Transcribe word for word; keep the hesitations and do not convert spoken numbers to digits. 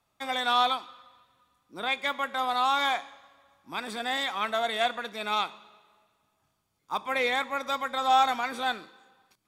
களினாலும் நிறைக்கப்பட்டவனாக மனுஷனை ஆண்டவர் ஏற்படுத்தினார். அப்படி ஏற்படுத்தப்பட்டதான மனுஷன்